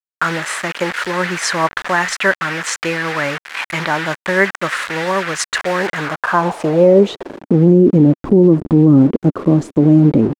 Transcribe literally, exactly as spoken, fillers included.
On the second floor, he saw plaster on the stairway, and on the third, the floor was torn and the concierge lay in a pool of blood across the landing.